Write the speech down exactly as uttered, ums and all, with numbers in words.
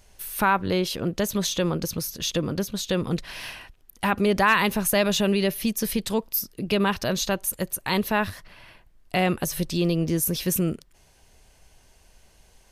farblich und das muss stimmen und das muss stimmen und das muss stimmen und habe mir da einfach selber schon wieder viel zu viel Druck gemacht, anstatt jetzt einfach, ähm, also für diejenigen, die das nicht wissen,